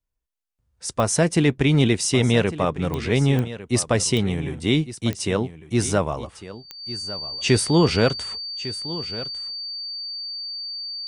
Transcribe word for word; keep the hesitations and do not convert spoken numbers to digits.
Спасатели приняли все меры по обнаружению и спасению людей и тел из завалов. Число жертв